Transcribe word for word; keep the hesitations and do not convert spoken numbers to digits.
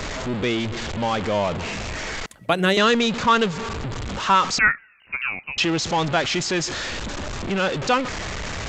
will be my God. But Naomi kind of harps. She responds back. She says, you know, don't